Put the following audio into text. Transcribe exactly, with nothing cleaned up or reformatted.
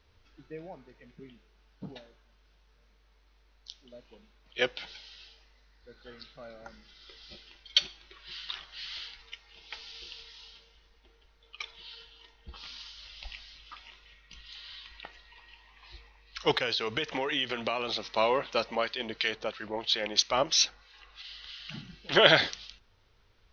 If they want, they can breed two elephants. Let them. Yep. That's their entire army. Okay, so a bit more even balance of power. That might indicate that we won't see any spams.